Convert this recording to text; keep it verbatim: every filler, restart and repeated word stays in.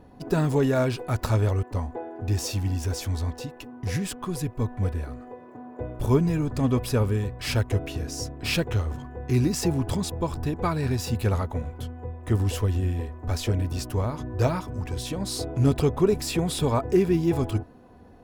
C'est un voyage à travers le temps, des civilisations antiques jusqu'aux époques modernes. Prenez le temps d'observer chaque pièce, chaque œuvre, et laissez-vous transporter par les récits qu'elle raconte. Que vous soyez passionné d'histoire, d'art ou de science, notre collection saura éveiller votre